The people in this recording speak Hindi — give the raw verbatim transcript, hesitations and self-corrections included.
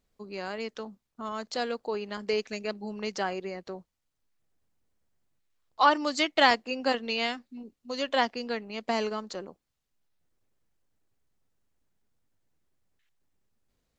हो गया यार ये तो। हाँ चलो कोई ना, देख लेंगे, अब घूमने जा ही रहे हैं तो। और मुझे ट्रैकिंग करनी है, मु- मुझे ट्रैकिंग करनी है, पहलगाम चलो।